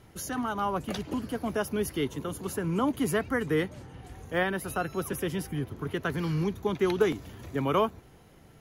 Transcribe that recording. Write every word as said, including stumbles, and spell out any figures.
semanal aqui de tudo que acontece no skate. Então, se você não quiser perder, é necessário que você seja inscrito, porque tá vindo muito conteúdo aí. Demorou?